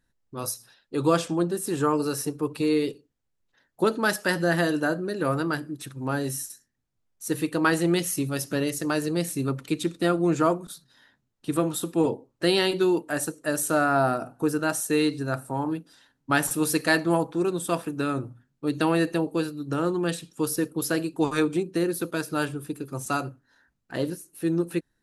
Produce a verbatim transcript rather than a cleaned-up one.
Nossa, eu gosto muito desses jogos assim, porque quanto mais perto da realidade, melhor, né? Mais, tipo, mais. Você fica mais imersivo, a experiência é mais imersiva. Porque, tipo, tem alguns jogos que, vamos supor, tem ainda essa, essa coisa da sede, da fome, mas se você cai de uma altura, não sofre dano. Ou então ainda tem uma coisa do dano, mas tipo, você consegue correr o dia inteiro e seu personagem não fica cansado. Aí você fi- não fica